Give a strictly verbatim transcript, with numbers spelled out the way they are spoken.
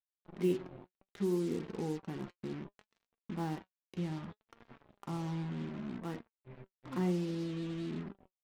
the two years old kind of thing. But yeah, um, but I